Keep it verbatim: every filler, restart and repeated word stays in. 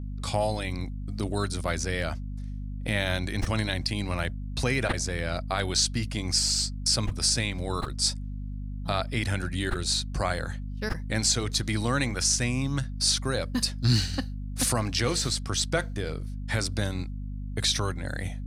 calling the words of Isaiah. And in twenty nineteen, when I played Isaiah, I was speaking s- some of the same words uh, eight hundred years prior. Sure. And so to be learning the same script from Joseph's perspective has been extraordinary.